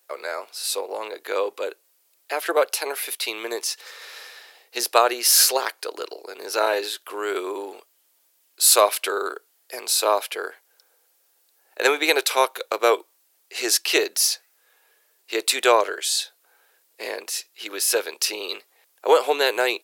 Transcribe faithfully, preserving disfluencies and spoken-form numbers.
now, so long ago, but after about ten or fifteen minutes, his body slacked a little, and his eyes grew softer and softer. And then we began to talk about his kids. He had two daughters, and he was seventeen. I went home that night